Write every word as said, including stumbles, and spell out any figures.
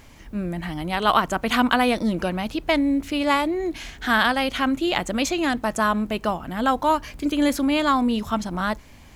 มันหางานยากเราอาจจะไปทำอะไรอย่างอื่นก่อนไหมที่เป็นฟรีแลนซ์หาอะไรทำที่อาจจะไม่ใช่งานประจำไปก่อนนะเราก็จริงๆเรซูเม่เรามีความสามารถ